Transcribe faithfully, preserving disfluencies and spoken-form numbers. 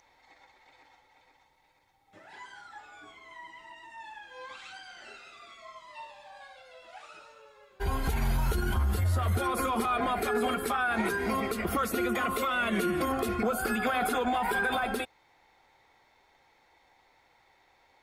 So I ball so hard, motherfuckers wanna find me. The first niggas gotta find me. What's fifty grand to a motherfucker like me?